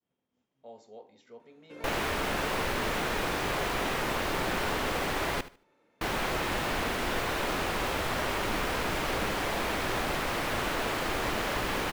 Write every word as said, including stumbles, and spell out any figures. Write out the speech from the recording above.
Oswald is dropping me off.